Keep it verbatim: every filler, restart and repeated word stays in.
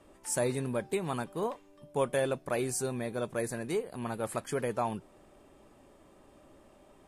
సైజుని బట్టి మనకు పొట్టేళ్ల ప్రైస్, మేకల ప్రైస్ అనేది మనకు ఫ్లక్చువేట్ అవుతా ఉంటుంది.